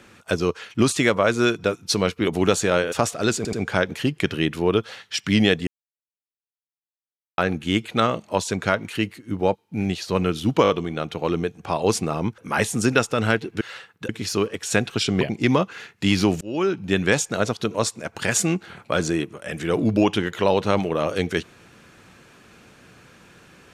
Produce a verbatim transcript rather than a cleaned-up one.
Also lustigerweise, da, zum Beispiel, obwohl das ja fast alles im, im Kalten Krieg gedreht wurde, spielen ja die Gegner aus dem Kalten Krieg überhaupt nicht so eine super dominante Rolle mit ein paar Ausnahmen. Meistens sind das dann halt wirklich so exzentrische Mücken ja. immer, die sowohl den Westen als auch den Osten erpressen, weil sie entweder U-Boote geklaut haben oder irgendwelche